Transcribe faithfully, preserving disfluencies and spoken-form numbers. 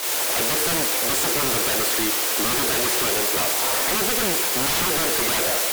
a different discipline of dentistry, maybe dentistry and implant. And if we can marry them together,